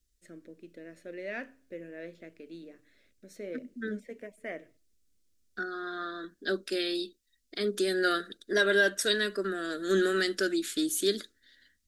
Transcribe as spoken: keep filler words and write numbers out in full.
un poquito la soledad, pero a la vez la quería. No sé, no Ujú. sé qué hacer. Ah, ok, entiendo. La verdad suena como un momento difícil.